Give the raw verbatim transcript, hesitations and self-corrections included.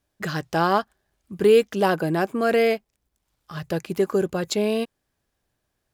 घाता, break लागनात मरे. आतां कितें करपाचें?